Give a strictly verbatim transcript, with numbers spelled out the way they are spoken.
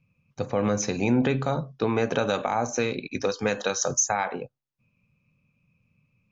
De forma cilíndrica, d'un metre de base i dos metres d'alçària.